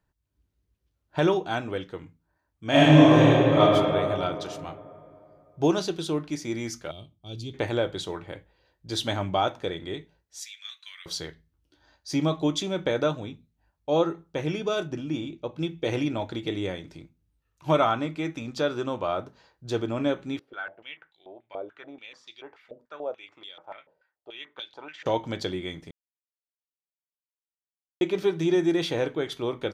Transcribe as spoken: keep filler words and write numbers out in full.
Hello and welcome. मैं हूं, आप सुन रहे हैं लाल चश्मा। बोनस एपिसोड की सीरीज का आज ये पहला एपिसोड है जिसमें हम बात करेंगे सीमा कौरव से। सीमा कोची में पैदा हुई और पहली बार दिल्ली अपनी पहली नौकरी के लिए आई थी। और आने के तीन चार दिनों बाद जब इन्होंने अपनी फ्लैटमेट को बालकनी में सिगरेट फूंकता हुआ देख लिया था तो एक कल्चरल शॉक में चली गई थी। लेकिन फिर धीरे धीरे शहर को एक्सप्लोर करते